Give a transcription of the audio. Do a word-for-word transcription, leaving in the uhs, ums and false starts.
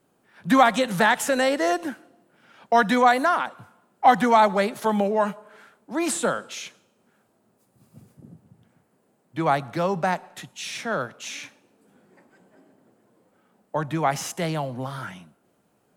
Do I get vaccinated or do I not? Or do I wait for more research? Do I go back to church or do I stay online?